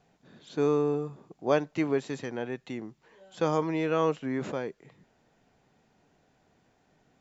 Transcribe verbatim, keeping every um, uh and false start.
so one team versus another team so how many rounds do you fight